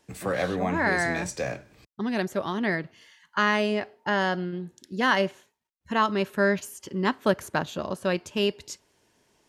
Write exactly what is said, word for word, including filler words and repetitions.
for everyone sure. who's missed it. Oh my God, I'm so honored. I, um, yeah, I put out my first Netflix special. So I taped